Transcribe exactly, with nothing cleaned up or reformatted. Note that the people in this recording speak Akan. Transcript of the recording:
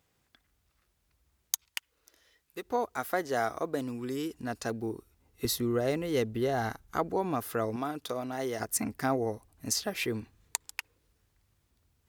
Bepɔw afadze a ɔbɛn wura na taabo nsurae no yɛ bea a aboa ma mframa tɔ no ayɛ atsenka wɔ nsrahwɛ mu.